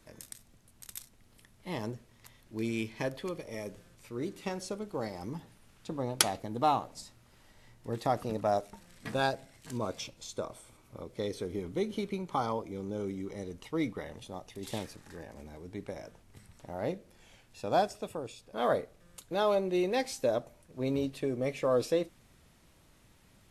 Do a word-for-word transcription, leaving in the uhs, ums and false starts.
And we had to have added three-tenths of a gram to bring it back into balance. We're talking about that much stuff. Okay, so if you have a big heaping pile, you'll know you added three grams, not three-tenths of a gram, and that would be bad. All right, so that's the first step. All right, now in the next step, we need to make sure our safe